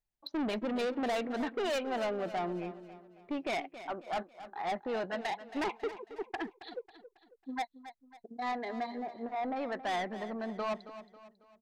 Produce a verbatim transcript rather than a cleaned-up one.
Option दे, फिर मैं एक में राइट बताऊंगी, एक में रॉन्ग बताऊंगी। ठीक है, अब अब ऐसे होता है। मैं मैं मैं मैं- मैंने मैंने मैंने ही बताया था, देखो मैंने दो ऑप्शन